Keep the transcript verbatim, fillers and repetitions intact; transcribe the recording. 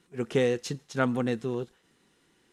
이렇게 지난번에도